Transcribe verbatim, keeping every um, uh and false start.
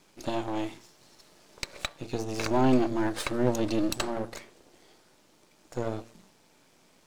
that way, because these alignment marks really didn't work. The